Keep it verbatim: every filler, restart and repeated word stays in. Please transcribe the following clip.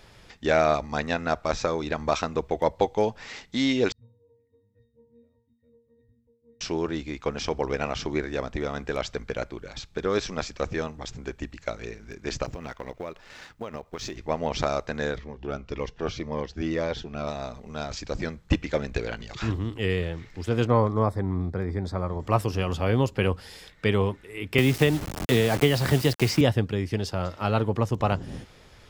Ya mañana pasado irán bajando poco a poco y el sur y, y con eso volverán a subir llamativamente las temperaturas. Pero es una situación bastante típica de, de, de esta zona, con lo cual, bueno, pues sí, vamos a tener durante los próximos días una, una situación típicamente veraniega. Uh-huh. Eh, ustedes no, no hacen predicciones a largo plazo, eso ya lo sabemos, pero, pero eh, ¿qué dicen eh, aquellas agencias que sí hacen predicciones a, a largo plazo para